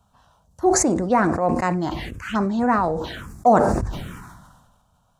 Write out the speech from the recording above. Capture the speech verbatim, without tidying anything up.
ทุกสิ่งทุกอย่างรวมกันเนี่ยทำให้เราอด